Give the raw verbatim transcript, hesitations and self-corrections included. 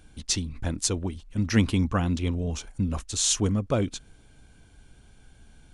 eighteen pence a week and drinking brandy and water enough to swim a boat.